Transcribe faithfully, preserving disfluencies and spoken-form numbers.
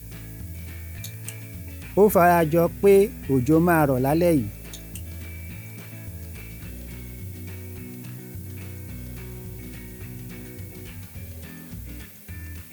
ó farajọ pé òjò máa rọ̀ lálẹ́ yìí.